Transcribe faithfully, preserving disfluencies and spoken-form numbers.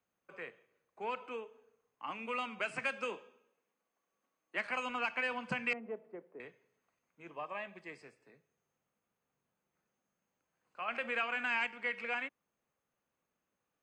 court అంగుళం బెసగద్దు, ఎక్కడదున్నది అక్కడే ఉంచండి అని చెప్పి చెప్తే మీరు బదలాయింపు చేసేస్తే, కాబట్టి మీరు ఎవరైనా అడ్వకేట్లు కానీ